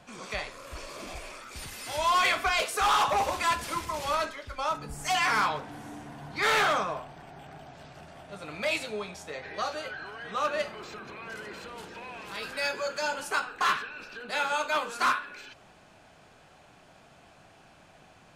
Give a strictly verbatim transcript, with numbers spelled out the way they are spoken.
Okay. Oh, your face! Oh, got two for one. Drift him up and sit down. Yeah! That's an amazing wing stick. Love it. Love it. I ain't never gonna stop. Bah! Never gonna stop.